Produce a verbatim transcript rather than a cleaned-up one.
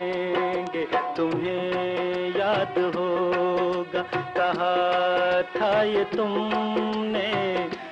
तुम्हें याद होगा कहा था ये तुमने